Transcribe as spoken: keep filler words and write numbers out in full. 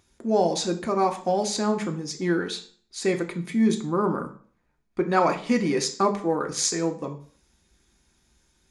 Walls had cut off all sound from his ears, save a confused murmur, but now a hideous uproar assailed them.